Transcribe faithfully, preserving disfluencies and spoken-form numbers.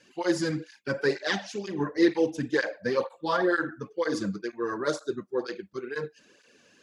poison that they actually were able to get. They acquired the poison, but they were arrested before they could put it in.